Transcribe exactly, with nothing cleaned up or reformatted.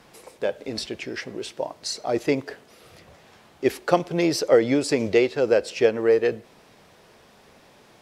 that institutional response. I think if companies are using data that's generated